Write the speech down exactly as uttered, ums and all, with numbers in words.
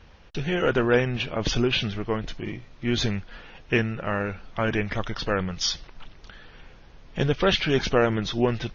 So here are the range of solutions we're going to be using in our iodine clock experiments. In the first three experiments, one to